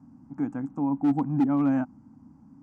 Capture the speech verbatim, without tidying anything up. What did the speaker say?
เกิดจากตัวกูคนเดียวเลยอะ